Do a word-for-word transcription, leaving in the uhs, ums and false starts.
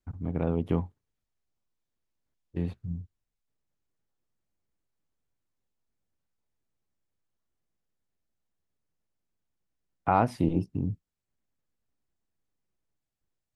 Me gradué yo. Es- ah, sí, sí.